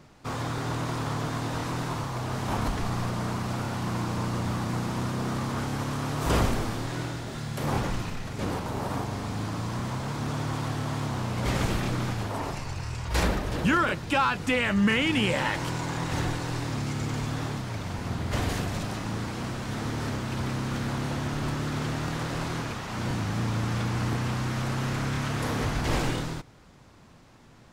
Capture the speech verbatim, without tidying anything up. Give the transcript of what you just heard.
You're a goddamn maniac!